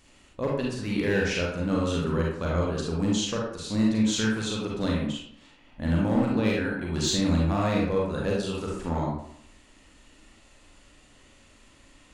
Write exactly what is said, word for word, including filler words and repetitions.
Up into the air shot the nose of the red cloud as the wind struck the slanting surface of the plains, and a moment later it was sailing high above the heads of the throng.